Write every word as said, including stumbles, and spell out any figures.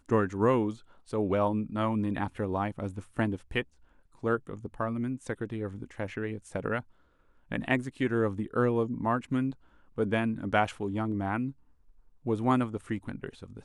George Rose, so well known in afterlife as the friend of Pitt, clerk of the Parliament, secretary of the Treasury, et cetera, an executor of the Earl of Marchmont, but then a bashful young man, was one of the frequenters of the